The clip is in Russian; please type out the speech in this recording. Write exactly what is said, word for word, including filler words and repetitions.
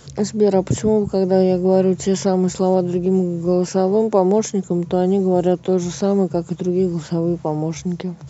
сбер, а почему когда я говорю те самые слова другим голосовым помощником то они говорят то же самое как и другие голосовые помощники